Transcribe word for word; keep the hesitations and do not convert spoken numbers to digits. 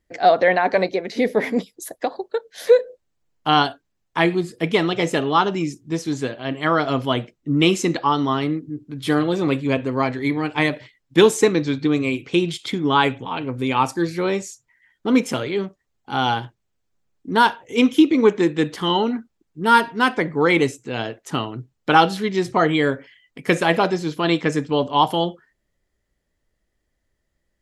oh, they're not going to give it to you for a musical. uh, I was, again, like I said, a lot of these, this was a, an era of like nascent online journalism. Like you had the Roger Ebert. I have Bill Simmons was doing a page two live blog of the Oscars, Joyce. Let me tell you, uh, not in keeping with the, the tone, not, not the greatest uh, tone, but I'll just read this part here because I thought this was funny because it's both awful.